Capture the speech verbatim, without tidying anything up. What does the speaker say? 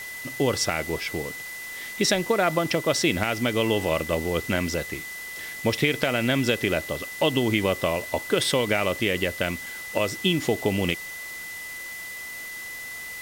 Országos volt. Hiszen korábban csak a színház meg a lovarda volt nemzeti. Most hirtelen nemzeti lett az adóhivatal, a közszolgálati egyetem, az infokommunikáció.